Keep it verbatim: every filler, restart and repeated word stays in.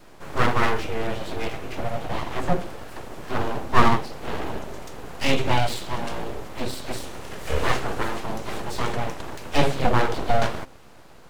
programs used to measure control of effort, uh, but uh, age-based uh, is, is, is preferable. So if you want to do